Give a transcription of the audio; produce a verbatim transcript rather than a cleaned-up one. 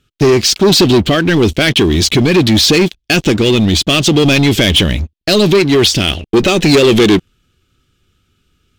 They exclusively partner with factories committed to safe, ethical, and responsible manufacturing. Elevate your style without the elevated